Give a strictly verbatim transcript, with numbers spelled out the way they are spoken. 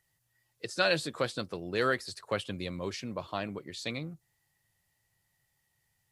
it's not just a question of the lyrics, it's a question of the emotion behind what you're singing.